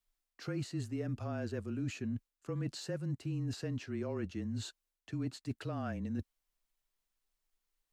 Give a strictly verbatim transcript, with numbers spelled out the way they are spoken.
traces the empire's evolution from its seventeenth century origins to its decline in the